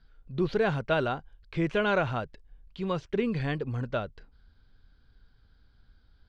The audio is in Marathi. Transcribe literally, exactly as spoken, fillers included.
दुसऱ्या हाताला खेचणारा हात किंवा स्ट्रिंग हँड म्हणतात.